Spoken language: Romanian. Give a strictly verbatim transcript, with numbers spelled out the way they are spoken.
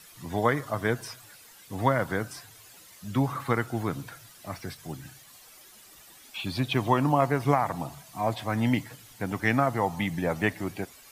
Voi aveți, voi aveți duh fără cuvânt. Asta spune. Și zice, voi nu mai aveți larmă, altceva nimic. Pentru că ei n-aveau Biblia, Vechiul